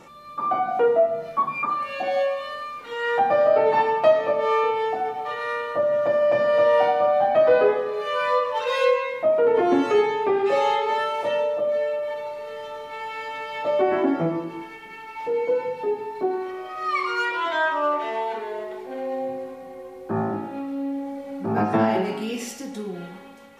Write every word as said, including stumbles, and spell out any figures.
Mache eine Geste, du.